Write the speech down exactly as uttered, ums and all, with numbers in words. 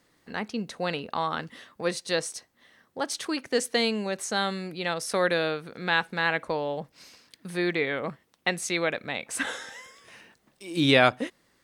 nineteen twenty on was just, let's tweak this thing with some, you know, sort of mathematical voodoo and see what it makes. Yeah.